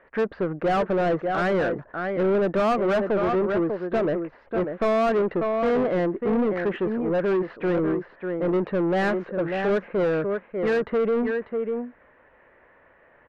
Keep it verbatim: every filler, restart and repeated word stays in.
strips of galvanized iron, and when a dog wrestled it into his stomach, it thawed into thin and innutritious leathery strings and into mass of short hair, irritating